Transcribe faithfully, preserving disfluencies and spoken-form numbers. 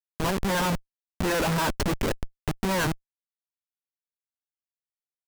Right now, here at a hot ticket. Again,